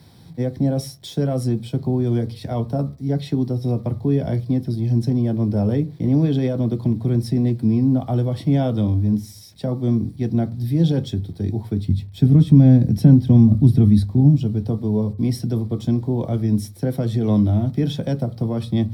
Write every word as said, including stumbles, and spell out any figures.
Jak nieraz trzy razy przekułują jakieś auta, jak się uda, to zaparkuje, a jak nie, to zniechęceni jadą dalej. Ja nie mówię, że jadą do konkurencyjnych gmin, no ale właśnie jadą, więc chciałbym jednak dwie rzeczy tutaj uchwycić. Przywróćmy centrum uzdrowisku, żeby to było miejsce do wypoczynku, a więc strefa zielona. Pierwszy etap to właśnie